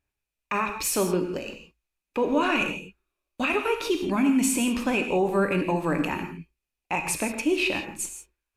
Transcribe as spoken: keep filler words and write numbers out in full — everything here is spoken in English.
Absolutely. But why? Why do I keep running the same play over and over again? Expectations.